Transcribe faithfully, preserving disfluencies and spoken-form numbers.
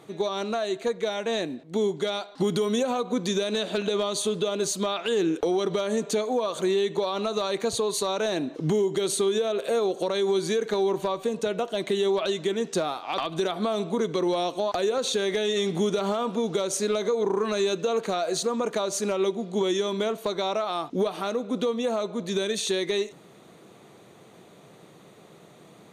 go'aana ay ka gaadheen buugga gudoomiyaha guddidan ee xildhibaan Suldaan Ismaaciil oo warbaahinta u akhriyay go'aanada ay ka soo saareen buugga sooyaal ee uu qoray wasiirka warfaafinta dhaqanka iyo wacyigelinta Cabdiraxmaan Guri Barwaaqo ayaa sheegay in guud ahaan buuggaasi laga ururinayo dalka isla markaasina lagu gubayo meel fagaara ah waxaanu gudoomiyaha guddidan sheegay